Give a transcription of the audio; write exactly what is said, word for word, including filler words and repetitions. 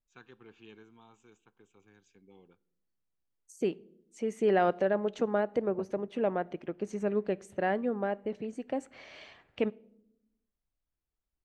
O sea, que prefieres más esta que estás ejerciendo ahora. Sí, sí, sí, la otra era mucho mate, me gusta mucho la mate, creo que sí es algo que extraño, mate, físicas, que